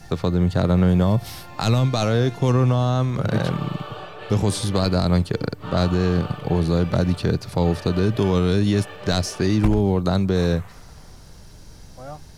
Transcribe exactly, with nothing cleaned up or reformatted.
استفاده میکردن و اینا. الان برای کرونا هم به خصوص بعد الان که بعد اوضاع بدی که اتفاق افتاده دوباره یه دسته ای رو آوردن به